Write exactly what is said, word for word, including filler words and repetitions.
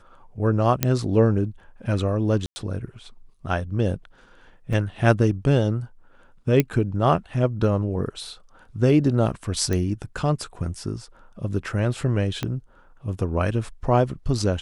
were not as learned as our legislators, I admit, and had they been, they could not have done worse. They did not foresee the consequences of the transformation of the right of private possession